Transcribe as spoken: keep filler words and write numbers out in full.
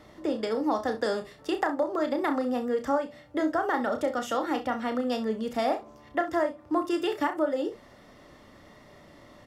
Tiền để ủng hộ thần tượng chỉ tầm bốn mươi đến năm mươi ngàn người thôi, đừng có mà nổ trên con số hai trăm hai mươi ngàn người như thế. Đồng thời, một chi tiết khá vô lý